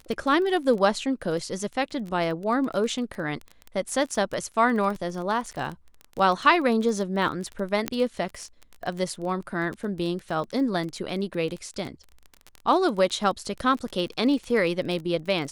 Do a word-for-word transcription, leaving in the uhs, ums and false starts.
The climate of the western coast is affected by a warm ocean current that sets up as far north as Alaska, while high ranges of mountains prevent the effects of this warm current from being felt inland to any great extent, all of which helps to complicate any theory that may be advanced